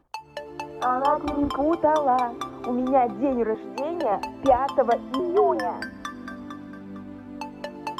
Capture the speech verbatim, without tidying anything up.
Она перепутала. У меня день рождения пятого июня.